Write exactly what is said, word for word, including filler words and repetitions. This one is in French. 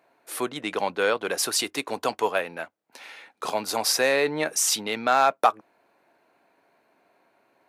Folie des grandeurs de la société contemporaine. Grandes enseignes, cinéma, parcs